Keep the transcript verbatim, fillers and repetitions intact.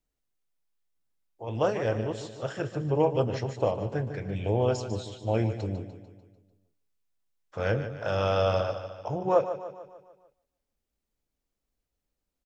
والله يعني بص، اخر فيلم رعب انا شفته عامه كان اللي هو اسمه سمايل تو. فاهم؟ آه هو